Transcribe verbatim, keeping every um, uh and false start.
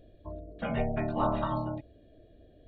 to make the clubhouse appear.